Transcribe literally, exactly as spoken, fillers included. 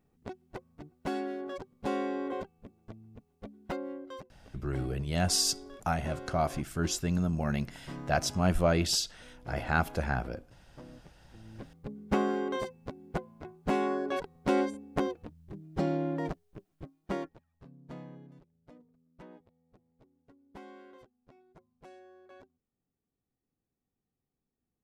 Brew. And yes, I have coffee first thing in the morning. That's my vice. I have to have it.